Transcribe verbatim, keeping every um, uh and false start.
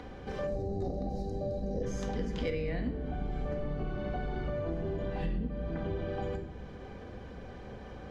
This is Gideon.